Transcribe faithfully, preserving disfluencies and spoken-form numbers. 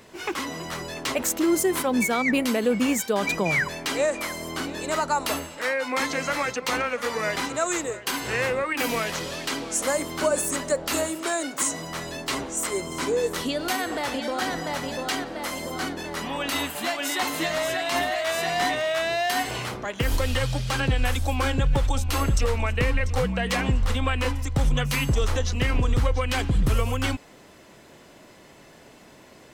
Exclusive from zambian melodies dot com. Eh, ine bakamba. Eh, mwache za mwache palala fe mwache. Ine wine. Eh, we wine mwache. Snipers Entertainment. C'est Kill him, baby boy. Baby boy. Padeko ndeku panane nali kumwene poku studio. Mandele kota yang drima neti kufuna video. Stage name ni webo nani. Nolo muni